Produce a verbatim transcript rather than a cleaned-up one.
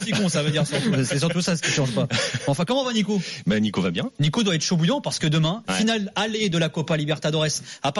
C'est con, ça veut dire surtout. C'est surtout ça ce qui change pas. Enfin, comment va Nico? Ben Nico va bien. Nico doit être chaud bouillant parce que demain, ouais. finale aller de la Copa Libertadores à